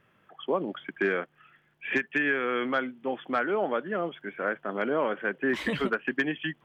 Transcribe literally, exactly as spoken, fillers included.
pour soi. Donc c'était c'était euh, mal dans ce malheur, on va dire, hein, parce que ça reste un malheur. Ça a été quelque chose d'assez bénéfique